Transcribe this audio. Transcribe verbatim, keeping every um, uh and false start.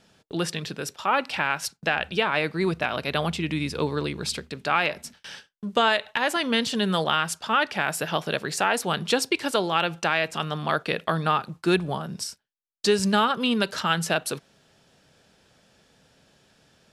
listening to this podcast that, yeah, I agree with that. Like, I don't want you to do these overly restrictive diets. But as I mentioned in the last podcast, the Health at Every Size one, just because a lot of diets on the market are not good ones does not mean the concepts of